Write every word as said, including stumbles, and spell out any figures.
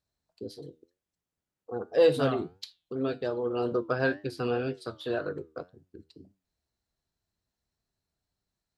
कैसे ए सॉरी, हाँ। तो मैं क्या बोल रहा हूँ, दोपहर के समय में सबसे ज्यादा दिक्कत होती थी।